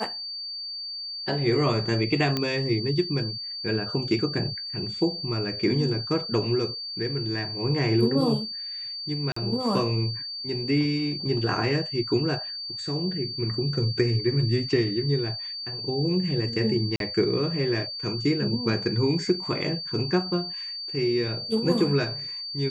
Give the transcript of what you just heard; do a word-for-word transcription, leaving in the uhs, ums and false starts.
Anh hiểu rồi, tại vì cái đam mê thì nó giúp mình gọi là không chỉ có cảnh hạnh phúc mà là kiểu như là có động lực để mình làm mỗi ngày luôn, Đúng đúng không? rồi, Nhưng mà đúng một rồi. phần nhìn đi nhìn lại á, thì cũng là cuộc sống thì mình cũng cần tiền để mình duy trì, giống như là ăn uống hay là trả tiền Ừ, nhà cửa hay là thậm chí là một đúng vài rồi, tình huống sức khỏe khẩn cấp á. Thì ờ, đúng nói chung rồi. là nhiều